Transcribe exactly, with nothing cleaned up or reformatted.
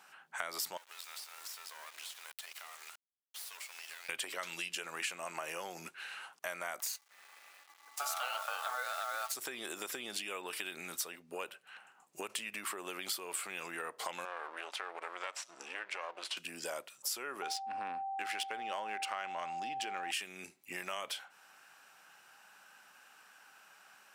has a small business and says, oh, I'm just going to take on social media, I'm going to take on lead generation on my own, and that's that's the thing. The thing is, you got to look at it, and it's like, what what do you do for a living? So if, you know, you're a plumber or a realtor or whatever, that's your job, is to do that service. Mm-hmm. If you're spending all your time on lead generation, you're not